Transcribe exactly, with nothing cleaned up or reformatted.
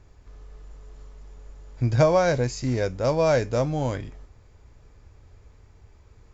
давай россия давай домой